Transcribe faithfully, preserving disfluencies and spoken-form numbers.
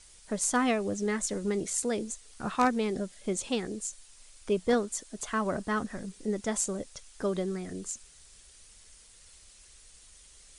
Her sire was master of many slaves, a hard man of his hands. They built a tower about her in the desolate golden lands.